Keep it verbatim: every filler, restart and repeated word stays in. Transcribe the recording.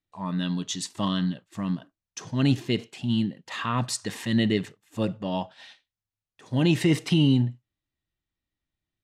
on them, which is fun, from twenty fifteen Topps Definitive Football. twenty fifteen,